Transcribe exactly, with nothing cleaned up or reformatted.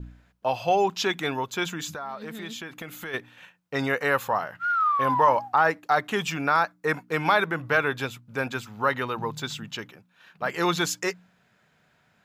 a whole chicken rotisserie style, mm-hmm. if your shit can fit in your air fryer. And bro, I, I kid you not, it it might have been better just than just regular rotisserie chicken. Like it was just it.